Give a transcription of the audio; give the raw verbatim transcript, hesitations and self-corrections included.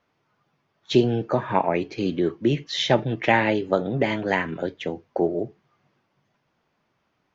Trinh có hỏi thì được biết song trai vẫn đang làm ở chỗ cũ